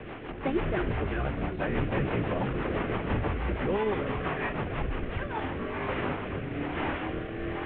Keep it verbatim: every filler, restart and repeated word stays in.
Think so.